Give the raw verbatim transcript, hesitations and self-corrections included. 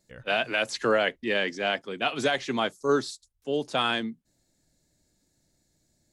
That, that's correct. Yeah, exactly. That was actually my first full-time